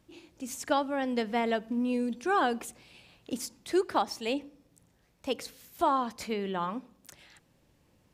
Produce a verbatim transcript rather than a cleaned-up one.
discover and develop new drugs is too costly, takes far too long,